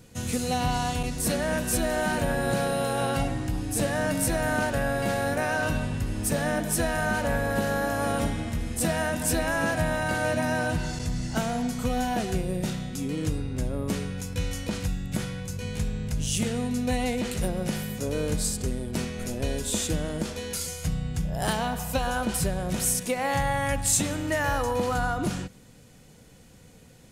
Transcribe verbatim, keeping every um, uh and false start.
I'm quiet, you know. You make a first impression. I found I'm scared, you know I'm